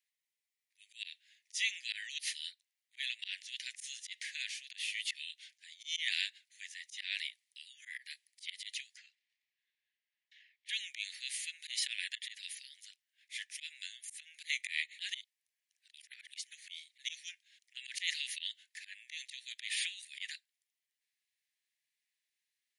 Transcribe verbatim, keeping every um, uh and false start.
不过，尽管如此，为了满足他自己特殊的需求，他依然会在家里偶尔的接接旧客。郑秉和分配下来的这套房子是专门分配给阿弟。到时候这个新的会议离婚，那么这套房肯定就会被收回的。